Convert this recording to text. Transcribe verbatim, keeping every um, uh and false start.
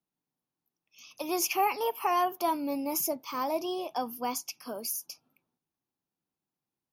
It is currently part of the municipality of West Coast.